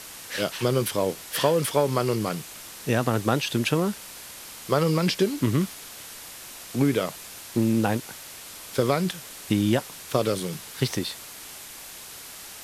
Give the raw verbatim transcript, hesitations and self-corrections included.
Ja, Mann und Frau. Frau und Frau, Mann und Mann. Ja, Mann und Mann stimmt schon mal. Mann und Mann stimmen? Mhm. Brüder? Nein. Verwandt? Ja. Vater, Sohn? Richtig.